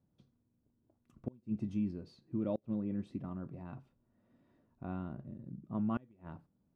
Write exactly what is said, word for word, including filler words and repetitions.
pointing to Jesus, who would ultimately intercede on our behalf, uh, on my behalf.